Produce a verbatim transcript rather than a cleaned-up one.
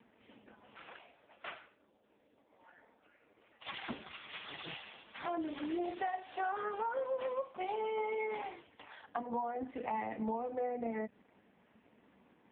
I'm going to add more marinara.